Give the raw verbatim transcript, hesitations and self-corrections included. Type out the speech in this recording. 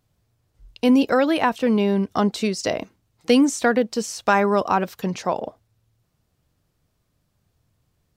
In the early afternoon on Tuesday, things started to spiral out of control.